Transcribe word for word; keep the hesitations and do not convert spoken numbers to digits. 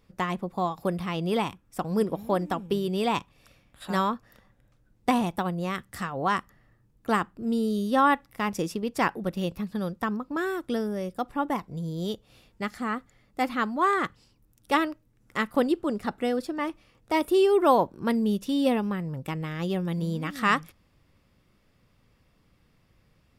ตายพอๆคนไทยนี่แหละ สองหมื่น กว่าคนต่อปีนี่แหละเนาะแต่ตอนนี้เขาอะกลับมียอดการเสียชีวิตจากอุบัติเหตุทางถนนต่ำมากๆเลยก็เพราะแบบนี้นะคะแต่ถามว่าการคนญี่ปุ่นขับเร็วใช่ไหมแต่ที่ยุโรปมันมีที่เยอรมันเหมือนกันนะเยอรมนีนะคะ